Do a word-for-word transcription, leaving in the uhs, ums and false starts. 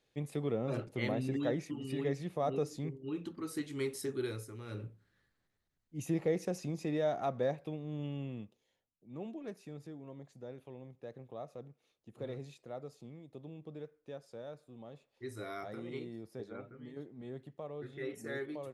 de segurança e Mano, tudo é mais. Se ele muito, caísse, se ele caísse muito, de fato muito, assim, muito procedimento de segurança, mano. e se ele caísse assim, seria aberto um. Não um boletim, não sei o nome que se dá, ele falou o nome técnico lá, sabe? Que ficaria Aham. registrado assim e todo mundo poderia ter acesso e tudo mais. Aí, Exatamente, ou seja, exatamente. meio, meio que parou Porque aí de. Meio que serve, parou